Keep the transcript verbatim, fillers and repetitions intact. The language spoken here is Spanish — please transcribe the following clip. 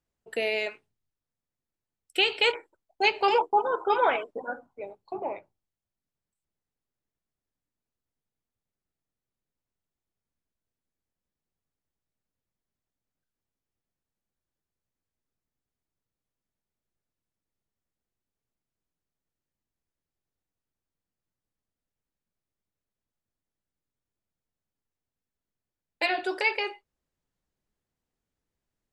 Que, ¿qué, qué, qué- cómo, cómo, cómo es la acción? ¿Cómo es? Pero tú crees que